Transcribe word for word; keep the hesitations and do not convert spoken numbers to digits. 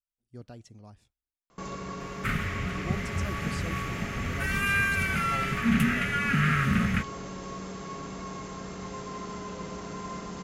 your dating life. You want to take your social life and relationships to a whole new level.